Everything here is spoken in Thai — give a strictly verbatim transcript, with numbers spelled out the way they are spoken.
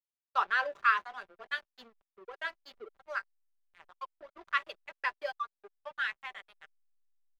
ต่อหน้าลูกค้าซะหน่อยหนูก็นั่งกินหนูก็นั่งกินอยู่ข้างหลังแล้วก็คุณลูกค้าเห็นแค่แป๊บเดียวตอนหนูเข้ามาแค่นั้นเองค่ะ